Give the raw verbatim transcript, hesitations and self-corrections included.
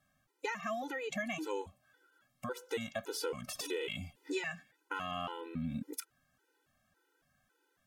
Yeah, how old are you turning? So, birthday episode today. Yeah. Um,